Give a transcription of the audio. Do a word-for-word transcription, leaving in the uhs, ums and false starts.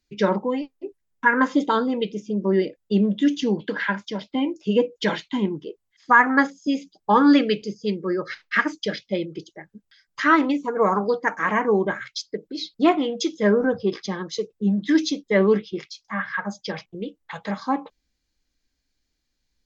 жоргүй pharmacist only medicine буюу эмзүүчийн өгдөг хагас жортой юм. Тэгээд жортой юм гэ. Pharmacist only medicine буюу хагас жортой юм гэж байна. Та эмийн сан руу оронгуудаа гараараа өөрөө авчдаг биш. Яг эмчид завиураа хэлж байгаа юм шиг эмзүүчид завиур хэлж та хагас жорт юмыг тодорхойд